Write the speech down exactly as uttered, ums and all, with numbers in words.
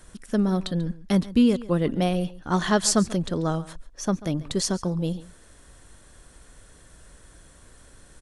Seek the mountain, and be it what it may, I'll have something to love, something to suckle me.